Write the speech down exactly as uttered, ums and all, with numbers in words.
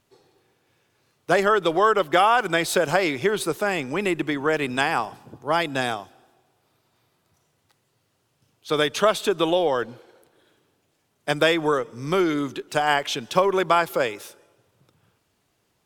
They heard the word of God and they said, hey, here's the thing. We need to be ready now, right now. So they trusted the Lord and they were moved to action totally by faith.